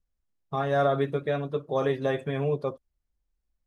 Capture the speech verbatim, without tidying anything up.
हाँ यार, अभी तो क्या मतलब कॉलेज लाइफ में हूँ, तब